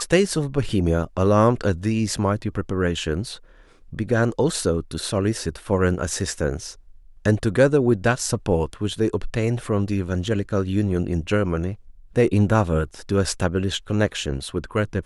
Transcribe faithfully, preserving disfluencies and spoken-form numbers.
States of Bohemia, alarmed at these mighty preparations, began also to solicit foreign assistance, and together with that support which they obtained from the Evangelical Union in Germany, they endeavored to establish connections with Greater